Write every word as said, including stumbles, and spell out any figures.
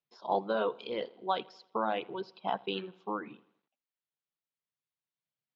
although it, like Sprite, was caffeine-free.